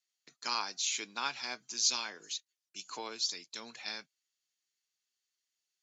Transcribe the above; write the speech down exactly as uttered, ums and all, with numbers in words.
Gods should not have desires because they don't have